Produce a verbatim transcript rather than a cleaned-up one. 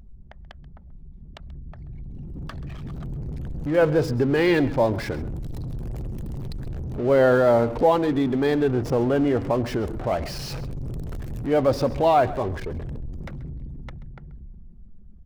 You have this demand function where uh, quantity demanded is a linear function of price. You have a supply function